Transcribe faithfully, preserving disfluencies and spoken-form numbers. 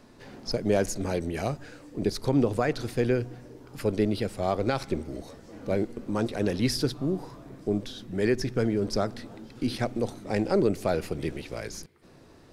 Seit mehr als einem halben Jahr. Und jetzt kommen noch weitere Fälle, von denen ich erfahre nach dem Buch. Weil manch einer liest das Buch und meldet sich bei mir und sagt, ich habe noch einen anderen Fall, von dem ich weiß.